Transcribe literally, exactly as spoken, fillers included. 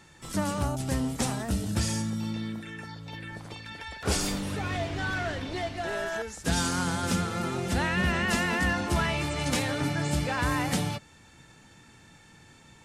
Tough and tight. Sayonara, nigga. There's a starman waiting in the sky.